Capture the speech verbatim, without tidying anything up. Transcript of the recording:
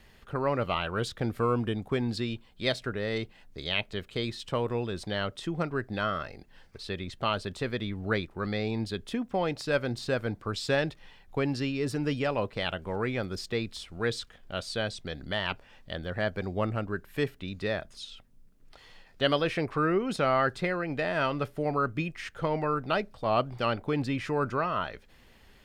Coronavirus confirmed in Quincy yesterday. The active case total is now two hundred nine. The city's positivity rate remains at two point seven seven percent. Quincy is in the yellow category on the state's risk assessment map, and there have been one hundred fifty deaths. Demolition crews are tearing down the former Beachcomber nightclub on Quincy Shore Drive.